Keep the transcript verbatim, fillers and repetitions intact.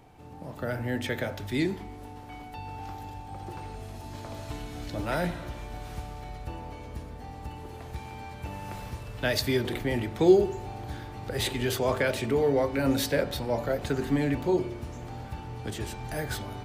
Walk around here and check out the view. Lanai. Nice view of the community pool. Basically just walk out your door, walk down the steps, and walk right to the community pool, which is excellent.